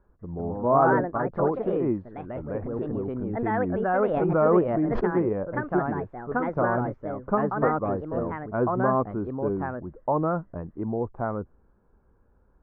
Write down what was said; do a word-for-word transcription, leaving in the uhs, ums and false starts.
The more violent I torture is, the less it will continue. And though it be severe, comfort thyself, comfort thyself, as martyrs do, with honour and immortality.